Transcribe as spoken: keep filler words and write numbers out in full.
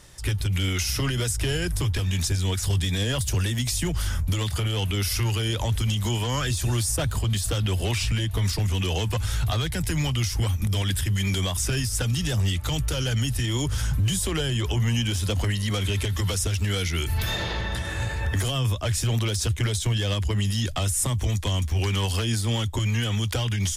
De Cholet-Basket au terme d'une saison extraordinaire, sur l'éviction de l'entraîneur de Choré, Anthony Gauvin, et sur le sacre du stade Rochelet comme champion d'Europe avec un témoin de choix dans les tribunes de Marseille samedi dernier. Quant à la météo, du soleil au menu de cet après-midi malgré quelques passages nuageux. Grave accident de la circulation hier après-midi à Saint-Pompin. Pour une raison inconnue, un motard d'une